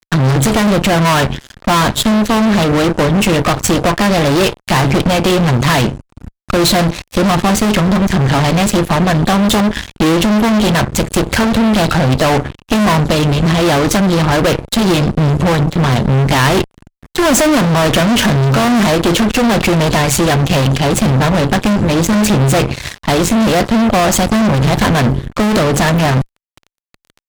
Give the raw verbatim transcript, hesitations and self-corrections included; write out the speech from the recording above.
盟之間嘅障礙，話雙方係會本住各自國家嘅利益解決呢啲問題。據信，小馬科斯總統尋求喺呢次訪問當中與中方建立直接溝通嘅渠道，希望避免喺有爭議海域出現誤判同埋誤解。中國新任外長秦剛喺結束中國駐美大使任期啟程返回北京履新前夕，喺星期一通過社交媒體發文，高度讚揚